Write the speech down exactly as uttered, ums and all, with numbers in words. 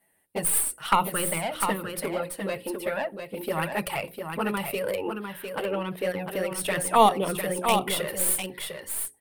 It's halfway it's there, halfway to, there, to, work, to working to through work, it. Working if you're like, okay, if you're like, what okay, am I feeling? What am I feeling? I don't know what I'm feeling. I'm feeling stressed. Oh, no, I'm feeling anxious. Anxious.